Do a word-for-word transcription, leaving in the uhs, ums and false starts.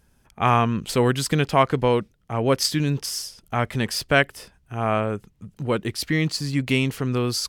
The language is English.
Um, so we're just going to talk about uh, what students uh, can expect, uh, what experiences you gain from those